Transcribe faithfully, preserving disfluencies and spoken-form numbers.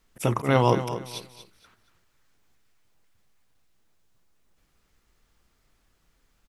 alcune volte.